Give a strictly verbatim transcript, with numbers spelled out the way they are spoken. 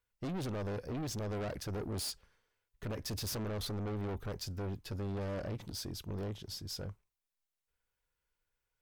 He was another. He was another actor that was connected to someone else in the movie, or connected the, to the uh, agencies, one of the agencies. So,